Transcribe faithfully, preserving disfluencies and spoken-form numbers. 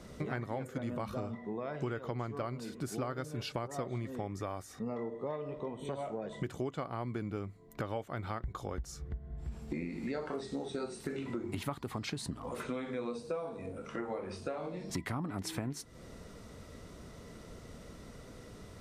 Ein Raum für die Wache, wo der Kommandant des Lagers in schwarzer Uniform saß. Mit roter Armbinde, darauf ein Hakenkreuz. Ich wachte von Schüssen auf. Sie kamen ans Fenster